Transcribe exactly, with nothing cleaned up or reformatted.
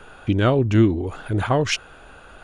He now do, and how sh